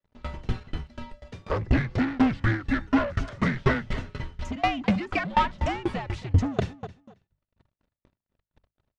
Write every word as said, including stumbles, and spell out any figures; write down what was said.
Today, I just got watched Inception.